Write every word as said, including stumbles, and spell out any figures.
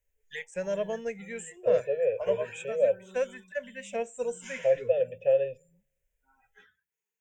Dilek sen arabanla gidiyorsun da. Tabii tabii. Arabanı Öyle bir şey şarj var. et, şarj edeceksin bir de şarj sırası Kaç bekliyor. tane? Bir tane